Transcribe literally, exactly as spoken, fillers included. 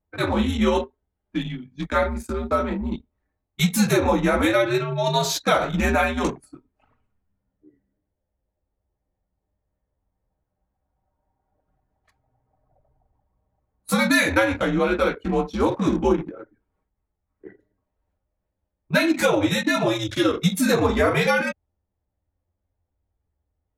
でもいいよっていう時間にするために、いつでもやめられるものしか入れないようにする。それで何か言われたら気持ちよく動いてあげる。何かを入れてもいいけど、いつでもやめられる。